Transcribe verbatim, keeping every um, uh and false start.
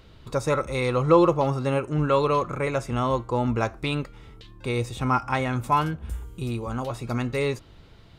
hacer eh, los logros, vamos a tener un logro relacionado con Blackpink que se llama I Am Fun. Y bueno, básicamente